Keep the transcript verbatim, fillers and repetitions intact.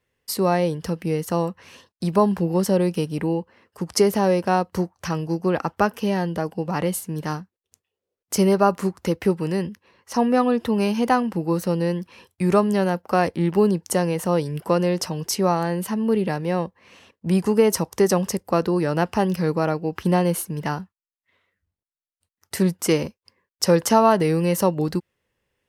수와의 인터뷰에서 이번 보고서를 계기로 국제사회가 북당국을 압박해야 한다고 말했습니다. 제네바 북대표부는 성명을 통해 해당 보고서는 유럽연합과 일본 입장에서 인권을 정치화한 산물이라며 미국의 적대 정책과도 연합한 결과라고 비난했습니다. 둘째, 절차와 내용에서 모두